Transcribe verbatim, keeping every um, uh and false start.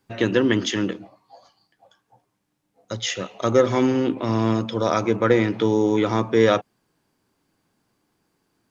के अंदर मेंशन्ड है। अच्छा, अगर हम थोड़ा आगे बढ़े तो यहाँ पे आप